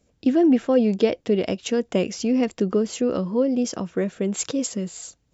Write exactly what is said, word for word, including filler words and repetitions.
Even before you get to the actual text, you have to go through a whole list of reference cases.